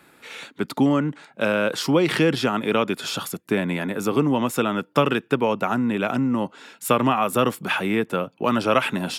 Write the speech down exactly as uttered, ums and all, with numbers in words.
بتكون آه شوي خارجة عن إرادة الشخص التاني. يعني إذا غنوة مثلا اضطرت تبعد عني لأنه صار معها ظرف بحياتها وأنا جرحني